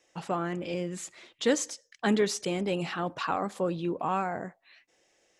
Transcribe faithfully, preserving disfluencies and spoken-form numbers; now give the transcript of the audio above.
off on is just understanding how powerful you are